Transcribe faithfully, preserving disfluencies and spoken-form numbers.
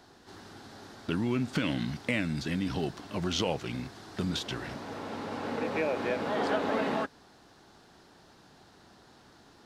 The ruined film ends any hope of resolving the mystery. What are you feeling, Jim?